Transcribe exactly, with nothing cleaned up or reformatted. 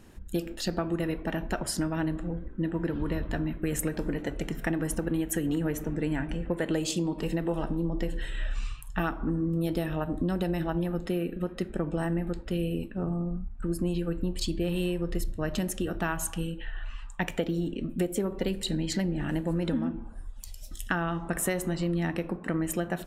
jak třeba bude vypadat ta osnova, nebo, nebo kdo bude tam, jako jestli to bude detektivka, nebo jestli to bude něco jiného, jestli to bude nějaký jako vedlejší motiv nebo hlavní motiv. A mě jde, hlavně, no jde mi hlavně o ty, o ty problémy, o ty o, různý životní příběhy, o ty společenské otázky a který, věci, o kterých přemýšlím já nebo my doma. Hmm. A pak se je snažím nějak jako promyslet a v